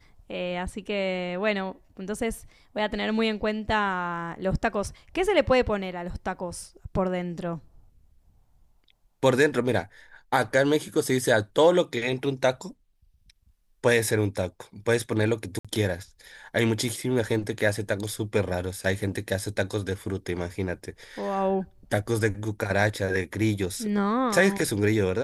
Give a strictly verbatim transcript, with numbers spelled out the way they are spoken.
Eh, así que, bueno, entonces voy a tener muy en cuenta los tacos. ¿Qué se le puede poner a los tacos por dentro? Por dentro, mira, acá en México se dice a todo lo que entre un taco puede ser un taco. Puedes poner lo que tú quieras. Hay muchísima gente que hace tacos súper raros. Hay gente que hace tacos de fruta, imagínate. Wow. Tacos de cucaracha, de grillos. ¿Sabes qué No. es un grillo, verdad?